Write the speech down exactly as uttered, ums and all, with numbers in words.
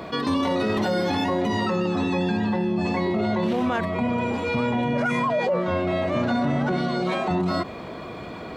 Omar.